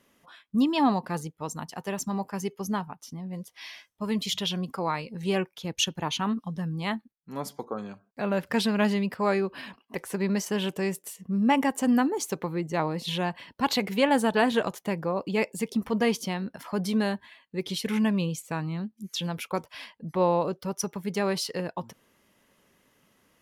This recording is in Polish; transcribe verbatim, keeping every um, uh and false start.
nie miałam okazji poznać, a teraz mam okazję poznawać, nie? Więc powiem Ci szczerze, Mikołaj, wielkie przepraszam ode mnie. No spokojnie. Ale w każdym razie, Mikołaju, tak sobie myślę, że to jest mega cenna myśl, co powiedziałeś, że patrz, jak wiele zależy od tego, jak, z jakim podejściem wchodzimy w jakieś różne miejsca, nie? Czy na przykład, bo to, co powiedziałeś o tym,